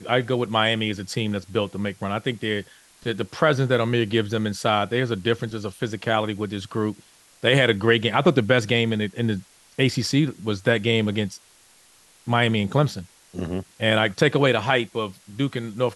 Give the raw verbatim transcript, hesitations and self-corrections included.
I go with Miami as a team that's built to make run. I think they're, the, the presence that Amir gives them inside, there's a difference, there's a physicality with this group. They had a great game. I thought the best game in the, in the A C C was that game against Miami and Clemson. Mm-hmm. And I take away the hype of Duke and North